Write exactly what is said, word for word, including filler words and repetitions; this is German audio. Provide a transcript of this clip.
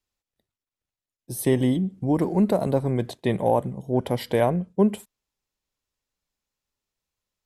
Selin wurde unter anderem mit den Orden Roter Stern und